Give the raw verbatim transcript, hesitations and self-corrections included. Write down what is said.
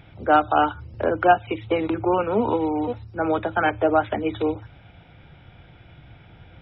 gaafa gaaffiif deebii goonu namoota kan adda baasaniitu